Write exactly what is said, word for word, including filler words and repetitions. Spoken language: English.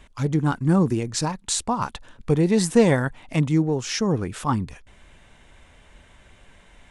I do not know the exact spot, but it is there, and you will surely find it.